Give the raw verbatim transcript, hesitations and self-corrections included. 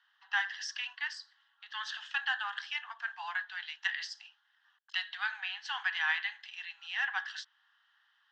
tyd geskenk is, het ons gevind dat daar geen openbare toilette is nie. Dit dwing mense om by die heiding te urineer wat ges